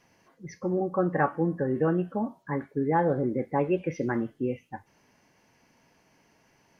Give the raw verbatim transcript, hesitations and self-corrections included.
Es como un contrapunto irónico al cuidado del detalle que se manifiesta.